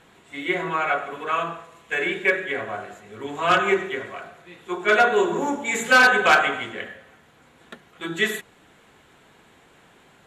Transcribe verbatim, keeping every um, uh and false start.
कि ये हमारा प्रोग्राम तरीकत के हवाले से, रूहानियत के हवाले, तो कलब और रूह की इस्लाह की बातें की जाए। तो जिस